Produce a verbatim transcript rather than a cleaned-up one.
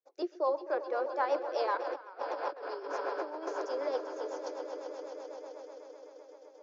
The four prototype aircraft used, two still exist.